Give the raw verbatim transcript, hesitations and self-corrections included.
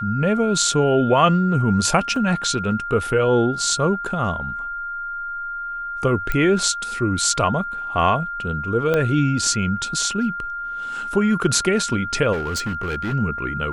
Never saw one whom such an accident befell so calm. Though pierced through stomach, heart, and liver, he seemed to sleep, for you could scarcely tell, as he bled inwardly, no